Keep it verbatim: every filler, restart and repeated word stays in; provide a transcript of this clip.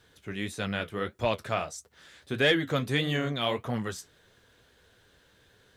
Producer Network podcast. Today we're continuing our conversation.